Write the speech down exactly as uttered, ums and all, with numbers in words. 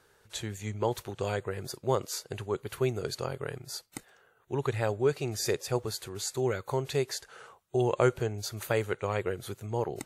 to view multiple diagrams at once and to work between those diagrams. We'll look at how working sets help us to restore our context or open some favourite diagrams with the model.